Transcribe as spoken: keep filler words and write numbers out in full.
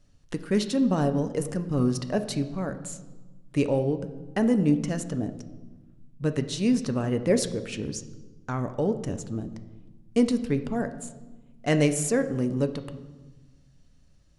The Christian Bible is composed of two parts, the Old and the New Testament. But the Jews divided their scriptures, our Old Testament, into three parts, and they certainly looked upon